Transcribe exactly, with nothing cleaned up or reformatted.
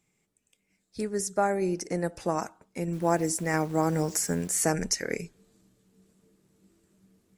He was buried in a plot in what is now Ronaldson Cemetery.